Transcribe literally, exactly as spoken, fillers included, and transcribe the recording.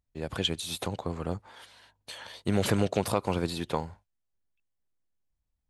Et après, j'avais dix-huit ans, quoi, voilà. Ils m'ont fait mon contrat quand j'avais dix-huit ans.